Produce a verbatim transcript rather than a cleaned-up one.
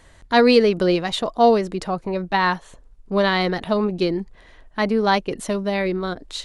I really believe I shall always be talking of Bath when I am at home again. I do like it so very much.